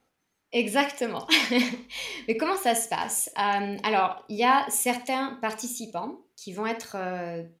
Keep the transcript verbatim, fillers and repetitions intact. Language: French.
Exactement. Mais comment ça se passe? Hem, alors, il y a certains participants qui vont être, heu